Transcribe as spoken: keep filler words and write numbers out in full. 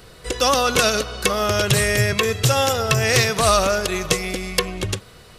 तो लखाने मिताए वारदी